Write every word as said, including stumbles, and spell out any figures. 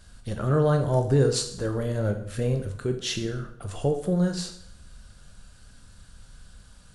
And underlying all this, there ran a vein of good cheer, of hopefulness,